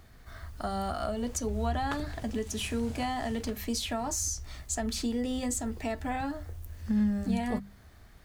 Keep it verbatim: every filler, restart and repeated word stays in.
uh, a little water, a little sugar, a little fish sauce, some chili and some pepper. Mm. Yeah.